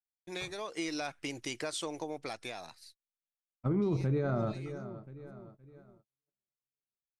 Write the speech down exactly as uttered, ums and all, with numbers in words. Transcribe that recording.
negro y las pinticas son como plateadas. A mí me Y gustaría,